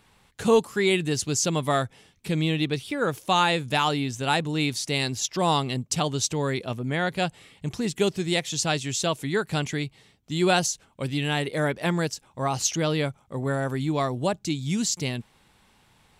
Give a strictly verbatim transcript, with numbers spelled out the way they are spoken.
co-created this with some of our community, but here are five values that I believe stand strong and tell the story of America. And please go through the exercise yourself for your country, the U S or the United Arab Emirates or Australia or wherever you are. What do you stand for?